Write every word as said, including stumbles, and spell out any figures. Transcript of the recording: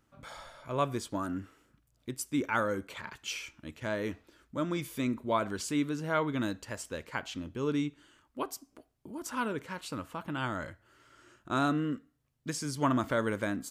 I love this one. It's the arrow catch, okay? When we think wide receivers, how are we going to test their catching ability? What's what's harder to catch than a fucking arrow? Um, this is one of my favorite events.